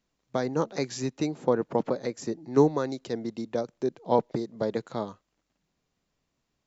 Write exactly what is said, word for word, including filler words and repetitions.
By not exiting for the proper exit, no money can be deducted or paid by the car.